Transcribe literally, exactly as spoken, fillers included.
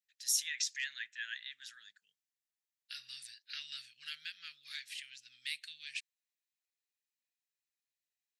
To see it expand like that, I, it was really cool. I love it. I love it. When I met my wife, she was the Make a Wish